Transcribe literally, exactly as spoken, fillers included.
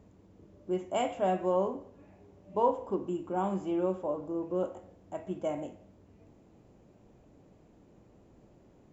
with air travel both could be ground zero for a global epidemic